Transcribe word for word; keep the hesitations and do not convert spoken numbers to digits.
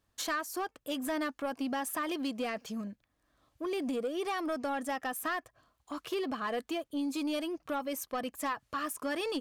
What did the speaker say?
शाश्वत एकजना प्रतिभाशाली विद्यार्थी हुन्। उनले धेरै राम्रो दर्जाका साथ अखिल भारतीय इन्जिनियरिङ प्रवेश परीक्षा पास गरे नि।